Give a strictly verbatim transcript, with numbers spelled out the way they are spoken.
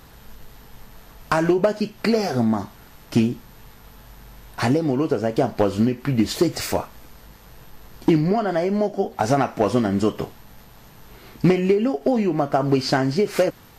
alobaki clairement que Alain Moloto azaki empoisonné plus de sept fois. Et moi na moko azana poison na nzoto. Mais lelo oyo makambo échangé fait